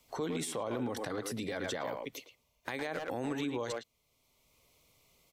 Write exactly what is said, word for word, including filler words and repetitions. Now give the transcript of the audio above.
کلی سوال مرتبط دیگر رو جواب میدیم. اگر عمری باشه